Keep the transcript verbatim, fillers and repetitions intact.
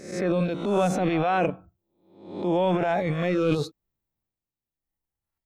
que donde tú vas a avivar tu obra en medio de los